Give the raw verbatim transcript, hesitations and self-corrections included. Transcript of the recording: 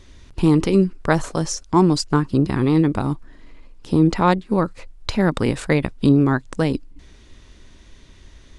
Panting, breathless, almost knocking down Annabelle, came Todd York, terribly afraid of being marked late.